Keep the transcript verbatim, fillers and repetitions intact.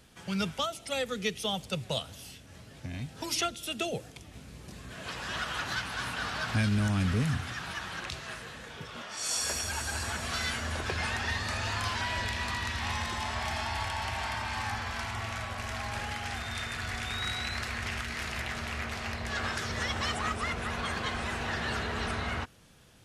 When the bus driver gets off the bus, okay, who shuts the door? I have no idea.